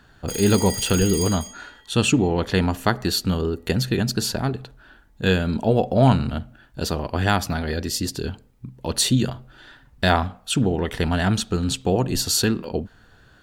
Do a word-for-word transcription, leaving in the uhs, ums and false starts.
eller går på toilettet under, så er Super Bowl-reklamer faktisk noget ganske, ganske særligt. Øhm, over årene, altså, og her snakker jeg de sidste årtier, er Super Bowl-reklamer nærmest blevet en sport i sig selv, og